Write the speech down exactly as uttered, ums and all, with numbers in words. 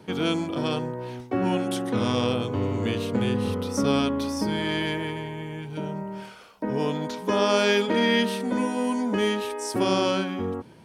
an und kann mich nicht satt sehen. Und weil ich nun nichts weiß,